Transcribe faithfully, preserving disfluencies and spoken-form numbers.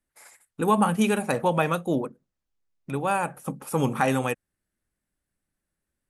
หรือว่าบางที่ก็จะใส่พวกใบมะกรูดหรือว่าสสมุนไพรลงไป